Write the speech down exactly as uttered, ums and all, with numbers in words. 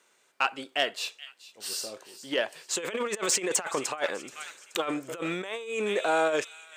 at the edge of the circles. Yeah. So if anybody's ever seen Attack on Titan, um, the main uh,